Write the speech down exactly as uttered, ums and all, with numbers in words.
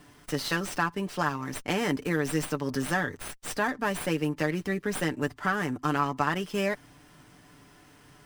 To show-stopping flowers and irresistible desserts, start by saving thirty-three percent with Prime on all body care